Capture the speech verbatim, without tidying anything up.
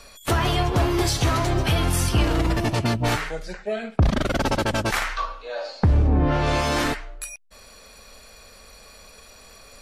What's it, Brian? Yes.